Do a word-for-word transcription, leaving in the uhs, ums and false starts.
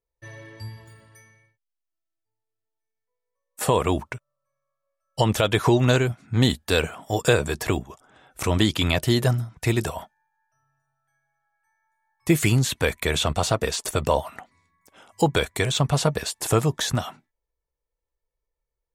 Förord. Om traditioner, myter och övertro från vikingatiden till idag. Det finns böcker som passar bäst för barn och böcker som passar bäst för vuxna.